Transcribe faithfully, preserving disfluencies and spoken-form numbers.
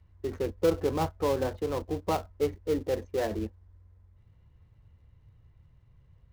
El sector que más población ocupa es el terciario.